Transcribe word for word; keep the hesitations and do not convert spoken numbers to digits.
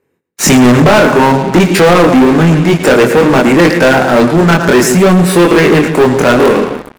Sin embargo, dicho audio no indica de forma directa alguna presión sobre el contralor.